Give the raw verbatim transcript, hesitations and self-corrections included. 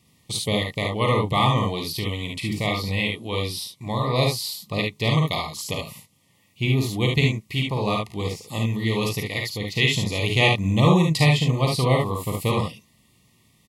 respect that what Obama was doing in two thousand eight was more or less like demagogue stuff. He was whipping people up with unrealistic expectations that he had no intention whatsoever of fulfilling.